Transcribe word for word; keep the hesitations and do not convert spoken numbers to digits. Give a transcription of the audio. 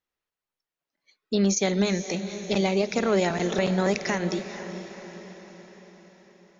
Inicialmente, el área que rodeaba el reino de Kandy.